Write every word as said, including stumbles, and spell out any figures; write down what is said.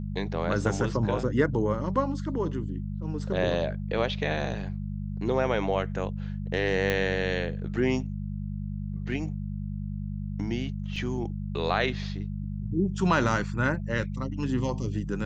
Então, Mas essa essa é música. famosa e é boa. É uma boa música boa de ouvir. É uma música boa. É, eu acho que é. Não é My Immortal. É. Bring. Bring Me to Life. Into My Life, né? É, traga-me de volta à vida, né?